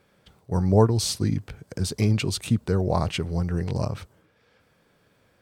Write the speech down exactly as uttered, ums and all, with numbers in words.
where mortals sleep as angels keep their watch of wondering love.